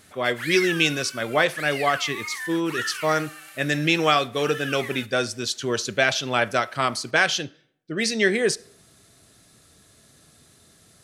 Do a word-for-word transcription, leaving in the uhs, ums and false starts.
I really mean this. My wife and I watch it. It's food. It's fun. And then meanwhile, go to the Nobody Does This tour, Sebastian Live dot com. Sebastian, the reason you're here is